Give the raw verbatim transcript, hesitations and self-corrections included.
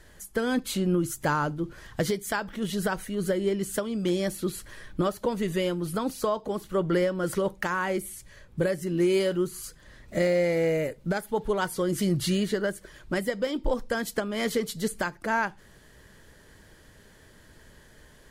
Bastante no estado. A gente sabe que os desafios aí, eles são imensos. Nós convivemos não só com os problemas locais, brasileiros, é, das populações indígenas, mas é bem importante também a gente destacar